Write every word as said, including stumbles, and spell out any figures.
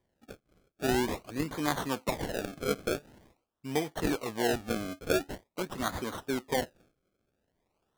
for an international battle, multi-award winning international speaker,